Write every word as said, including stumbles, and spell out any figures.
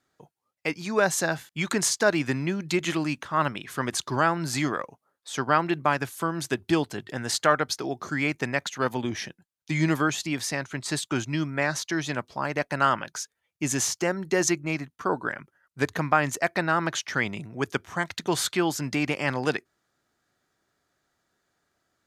At U S F, you can study the new digital economy from its ground zero, surrounded by the firms that built it and the startups that will create the next revolution. The University of San Francisco's new Masters in Applied Economics is a STEM-designated program that combines economics training with the practical skills in data analytics.